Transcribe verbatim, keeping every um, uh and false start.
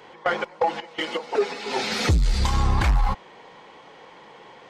Find the